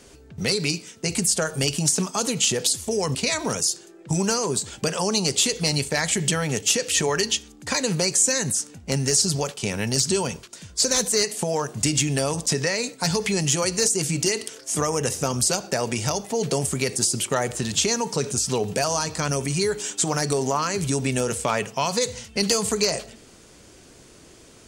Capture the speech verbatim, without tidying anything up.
Maybe they could start making some other chips for cameras. Who knows? But owning a chip manufacturer during a chip shortage kind of makes sense. And this is what Canon is doing. So that's it for Did You Know today. I hope you enjoyed this. If you did, throw it a thumbs up. That'll be helpful. Don't forget to subscribe to the channel. Click this little bell icon over here so when I go live, you'll be notified of it. And don't forget,